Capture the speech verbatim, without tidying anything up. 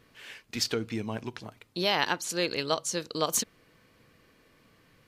dystopia might look like. Yeah, absolutely. Lots of lots of